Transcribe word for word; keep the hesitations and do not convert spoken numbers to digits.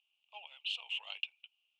Oh, I am so frightened.